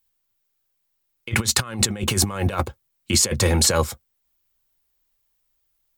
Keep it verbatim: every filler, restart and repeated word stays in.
It was time to make his mind up, he said to himself.